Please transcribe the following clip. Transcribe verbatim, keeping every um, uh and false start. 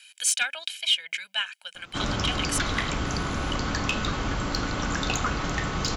The startled Fisher drew back with an apologetic smile.